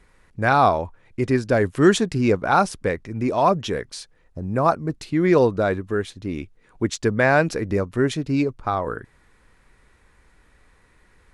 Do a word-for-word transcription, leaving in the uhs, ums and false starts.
Now, it is diversity of aspect in the objects, and not material diversity, which demands a diversity of power.